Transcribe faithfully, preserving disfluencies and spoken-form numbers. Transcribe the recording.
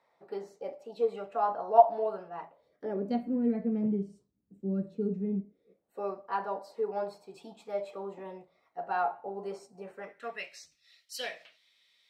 because it teaches your child a lot more than that. And I would definitely recommend this for children, for adults who want to teach their children about all these different topics. So,